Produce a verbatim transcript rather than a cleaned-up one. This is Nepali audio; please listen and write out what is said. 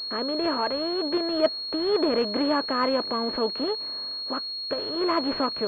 हामीले हरेक दिन यति धेरै गृह कार्य पाउँछौं कि वाक्कै लागिसक्यो।